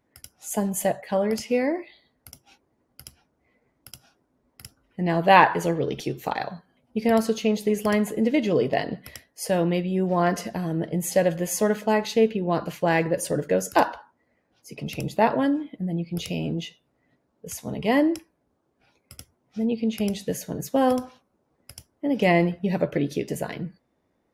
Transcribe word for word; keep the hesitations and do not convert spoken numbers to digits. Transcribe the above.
sunset colors here. And now that is a really cute file. You can also change these lines individually then. So maybe you want, um, instead of this sort of flag shape, you want the flag that sort of goes up. So you can change that one, and then you can change this one again. And then you can change this one as well. And again, you have a pretty cute design.